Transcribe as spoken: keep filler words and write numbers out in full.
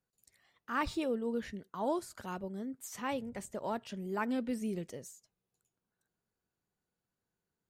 Archäologischen Ausgrabungen zeigen, dass der Ort schon lange besiedelt ist.